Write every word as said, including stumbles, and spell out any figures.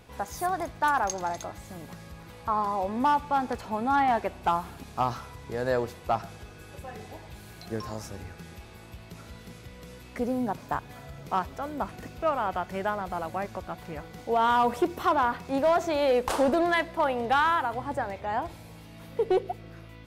나 시원했다 라고 말할 것 같습니다. 아, 엄마 아빠한테 전화해야겠다. 아, 연애하고 싶다. 몇 살이고? 열다섯 살이요. 그림 같다. 아, 쩐다, 특별하다, 대단하다라고 할 것 같아요. 와우, 힙하다. 이것이 고등 래퍼인가? 라고 하지 않을까요?